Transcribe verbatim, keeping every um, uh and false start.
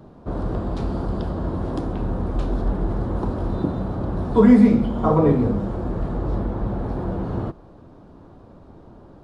तो easy urban area.